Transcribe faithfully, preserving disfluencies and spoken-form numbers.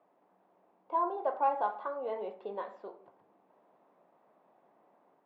Tell me the price of Tang Yuen with Peanut Soup